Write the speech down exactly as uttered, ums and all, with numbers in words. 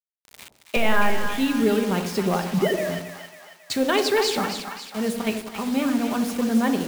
And he really likes to go out to a nice restaurant. And it's like, oh man, I don't want to spend the money.